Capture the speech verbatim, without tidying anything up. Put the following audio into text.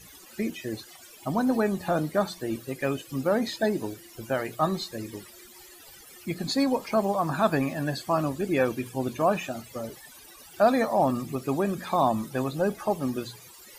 features, and when the wind turned gusty, it goes from very stable to very unstable. You can see what trouble I'm having in this final video before the dry shaft broke. Earlier on, with the wind calm, there was no problem with